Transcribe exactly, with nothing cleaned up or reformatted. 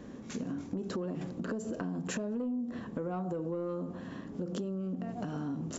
Yeah, me too leh. Because uh, traveling around the world, looking uh,